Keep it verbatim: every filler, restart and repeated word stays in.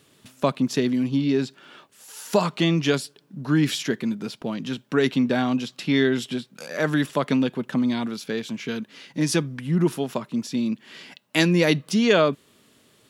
fucking save you. And he is fucking just grief-stricken at this point. Just breaking down, just tears, just every fucking liquid coming out of his face and shit. And it's a beautiful fucking scene. And the idea